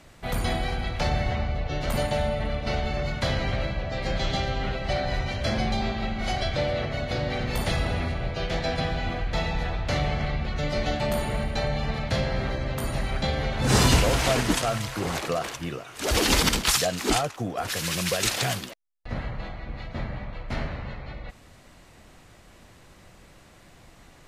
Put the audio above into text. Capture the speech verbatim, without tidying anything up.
Sopan santun telah hilang, dan aku akan mengembalikannya.